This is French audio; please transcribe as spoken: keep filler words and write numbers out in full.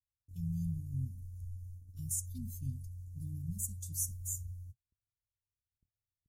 est né le à Springfield, dans le Massachusetts.